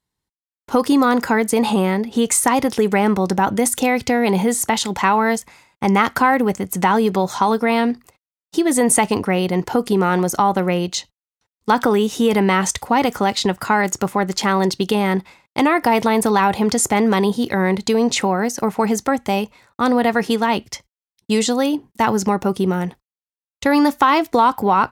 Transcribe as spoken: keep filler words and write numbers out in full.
Pokemon cards in hand, he excitedly rambled about this character and his special powers, and that card with its valuable hologram. He was in second grade and Pokemon was all the rage. Luckily, he had amassed quite a collection of cards before the challenge began, and our guidelines allowed him to spend money he earned doing chores or for his birthday on whatever he liked. Usually, that was more Pokemon. During the five-block walk